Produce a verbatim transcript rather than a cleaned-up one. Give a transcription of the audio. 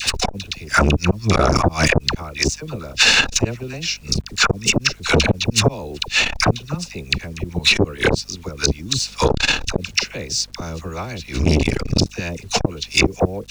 quantity and number are entirely similar, their relations become intricate and involved, and nothing can be more curious as well as useful than to trace by a variety of mediums their equality or